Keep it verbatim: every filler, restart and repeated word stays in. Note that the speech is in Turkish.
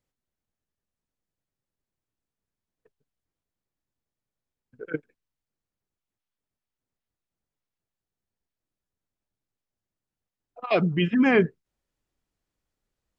Ha, bizim ev